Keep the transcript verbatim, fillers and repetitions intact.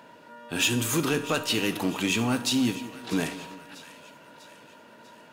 Je ne voudrais pas tirer de conclusion hâtive, mais